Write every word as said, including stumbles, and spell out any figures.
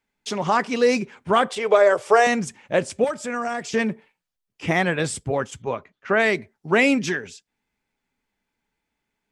National Hockey League, brought to you by our friends at Sports Interaction, Canada Sportsbook. Craig, Rangers.